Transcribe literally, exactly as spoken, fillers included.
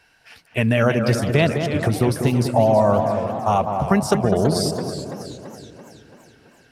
And they're at a disadvantage because those things are uh, principles